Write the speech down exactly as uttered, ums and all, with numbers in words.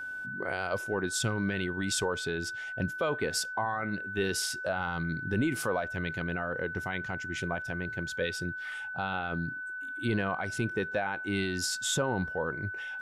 uh, afforded so many resources and focus on this, um, the need for lifetime income in our defined contribution lifetime income space. And, um, you know, I think that that is so important.